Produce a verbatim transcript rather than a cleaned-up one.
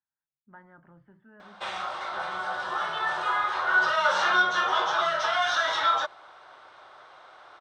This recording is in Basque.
Baina prozesu erritmo